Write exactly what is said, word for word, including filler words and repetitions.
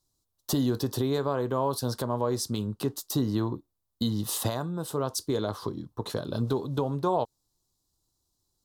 tio till tre varje dag och sen ska man vara i sminket tio i fem för att spela sju på kvällen. De, de dagar